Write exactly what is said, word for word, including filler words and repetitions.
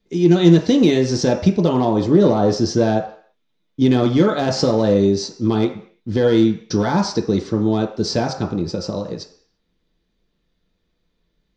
You know, and the thing is, is that people don't always realize is that, you know, your S L As might vary drastically from what the SaaS company's S L As.